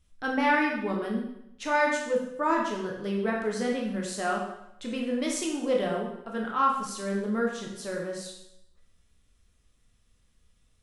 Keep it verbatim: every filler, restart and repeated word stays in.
A married woman charged with fraudulently representing herself to be the missing widow of an officer in the merchant service.